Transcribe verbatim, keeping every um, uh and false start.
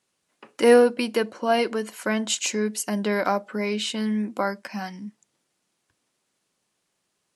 They would be deployed with French troops under Operation Barkhane.